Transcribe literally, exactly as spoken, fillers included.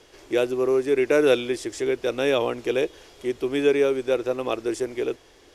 याचबरोबर जे रिटायर झालेले शिक्षक आहेत त्यांनाही आवाहन केलं आहे की तुम्ही जर या विद्यार्थ्यांना मार्गदर्शन केलं